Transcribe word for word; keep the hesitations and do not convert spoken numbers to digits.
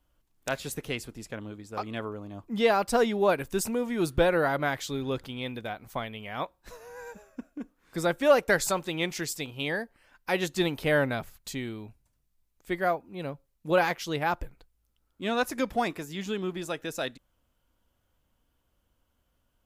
That's just the case with these kind of movies, though. You never really know. Yeah, I'll tell you what. If this movie was better, I'm actually looking into that and finding out. Because I feel like there's something interesting here. I just didn't care enough to figure out, you know, what actually happened. You know, that's a good point, because usually movies like this, I do.